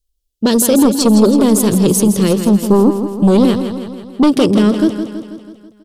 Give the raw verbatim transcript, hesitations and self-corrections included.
Bạn sẽ được chiêm ngưỡng đa dạng hệ sinh thái phong phú, mới lạ. Bên cạnh đó, các